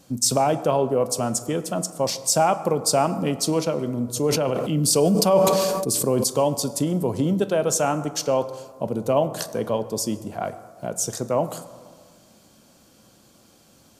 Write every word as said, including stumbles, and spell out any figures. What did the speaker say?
im zweiten Halbjahr zwanzig vierundzwanzig fast zehn Prozent mehr Zuschauerinnen und Zuschauer im Sonntag. Das freut das ganze Team, das hinter dieser Sendung steht. Aber der Dank, der geht an Sie nach Hause. Herzlichen Dank.